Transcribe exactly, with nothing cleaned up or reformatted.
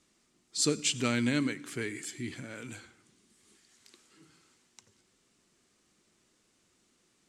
Such dynamic faith he had.